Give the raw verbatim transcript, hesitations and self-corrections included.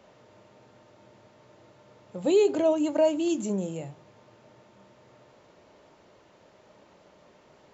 выиграл евровидение